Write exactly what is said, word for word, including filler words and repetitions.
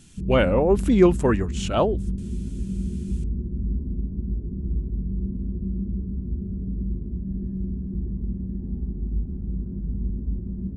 Well, feel for yourself.